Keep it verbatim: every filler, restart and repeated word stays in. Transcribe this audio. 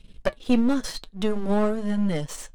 But he must do more than this.